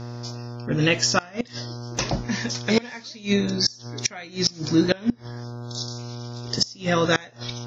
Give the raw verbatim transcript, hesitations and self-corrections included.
For the next side, I'm going to actually use try using glue gun to see how that